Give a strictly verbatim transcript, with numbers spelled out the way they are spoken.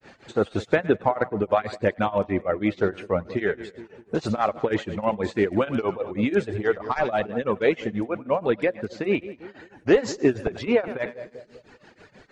of suspended particle device technology by Research Frontiers. This is not a place you normally see at Window, but we use it here to highlight an innovation you wouldn't normally get to see. This is the G F X